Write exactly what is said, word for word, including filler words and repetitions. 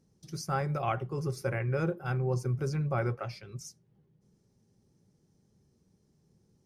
to sign the Articles of Surrender and was imprisoned by the Prussians.